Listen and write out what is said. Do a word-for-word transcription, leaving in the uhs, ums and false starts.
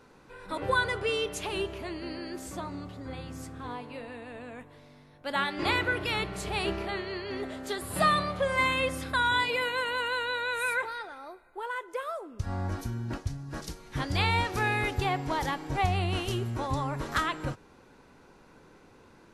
I wanna be taken someplace higher, but I never get taken to someplace higher. Swallow? Well, I don't. I never get what I pray for. I